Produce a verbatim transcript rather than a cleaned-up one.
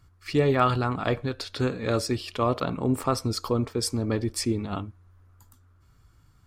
Vier Jahre lang eignete er sich dort ein umfassendes Grundwissen der Medizin an.